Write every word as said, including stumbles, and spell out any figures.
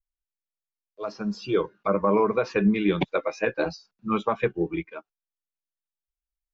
La sanció, per valor de set milions de pessetes, no es va fer pública.